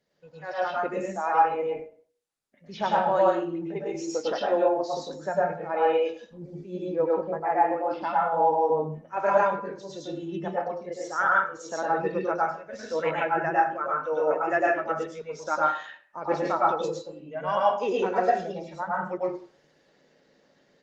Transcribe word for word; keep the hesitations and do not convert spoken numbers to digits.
mi piace anche pensare che, diciamo, poi l'imprevisto, cioè io posso sempre fare un video che magari poi, diciamo, avrà un percorso di vita molto interessante, sarà d'aiuto a tante persone, al di là di quanto, al di là di quanto si possa aver fatto questo video, no? E alla fine siamo anche molto